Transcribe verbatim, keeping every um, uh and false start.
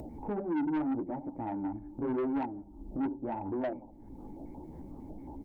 ผู้มีเงินหยุดราชการนะดูหรือยังหยุดยาวด้วย